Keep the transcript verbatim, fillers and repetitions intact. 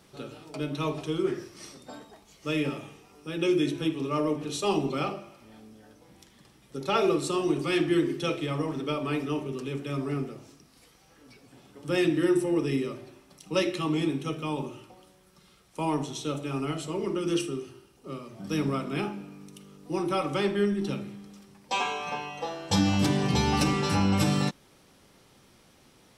I've been talked to, and they, uh, they knew these people that I wrote this song about. The title of the song is Van Buren, Kentucky. I wrote it about my aunt and uncle that lived down around uh, Van Buren before the uh, lake come in and took all the farms and stuff down there. So I'm going to do this for uh, them right now. One entitled Van Buren, Kentucky.